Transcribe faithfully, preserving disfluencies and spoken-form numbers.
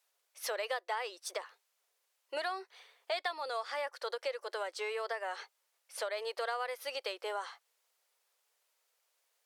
それが第一だ。無論得たものを早く届けることは重要だが、それにとらわれすぎていては。